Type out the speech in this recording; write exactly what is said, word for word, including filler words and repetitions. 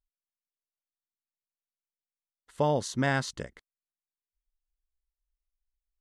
False mastic.